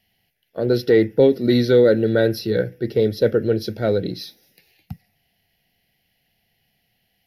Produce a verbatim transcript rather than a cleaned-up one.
On this date, both Lezo and Numancia became separate municipalities.